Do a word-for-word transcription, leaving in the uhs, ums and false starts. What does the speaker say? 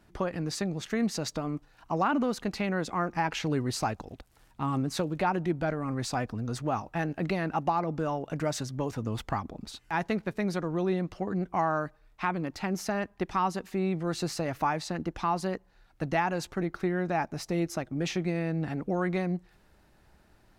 put in the single stream system, a lot of those containers aren't actually recycled. Um, and so we got to do better on recycling as well. And again, a bottle bill addresses both of those problems. I think the things that are really important are having a ten cent deposit fee versus, say, a five cent deposit. The data is pretty clear that the states like Michigan and Oregon,